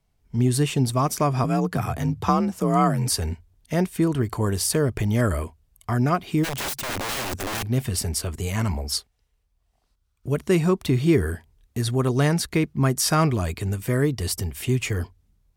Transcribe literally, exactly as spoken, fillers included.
Musicians Václav Havelka and Pan Thorarensen and field recordist Sarah Pinheiro are not here just to admire the magnificence of the animals. What they hope to hear is what a landscape might sound like in the very distant future.